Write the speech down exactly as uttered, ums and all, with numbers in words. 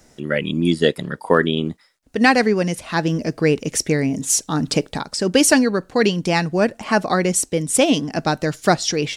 and writing music and recording. But not everyone is having a great experience on TikTok. So based on your reporting, Dan, what have artists been saying about their frustration?